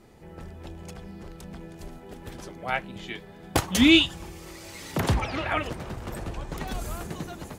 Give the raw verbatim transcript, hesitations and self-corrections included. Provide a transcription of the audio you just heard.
Some wacky shit. Yeet!